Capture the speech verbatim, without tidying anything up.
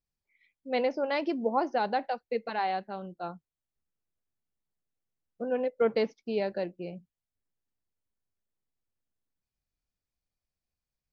मैंने सुना है कि बहुत ज्यादा टफ पेपर आया था उनका, उन्होंने प्रोटेस्ट किया करके।